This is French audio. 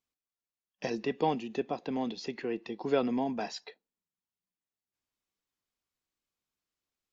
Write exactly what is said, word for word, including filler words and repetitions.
Elle dépend du département de sécurité Gouvernement basque.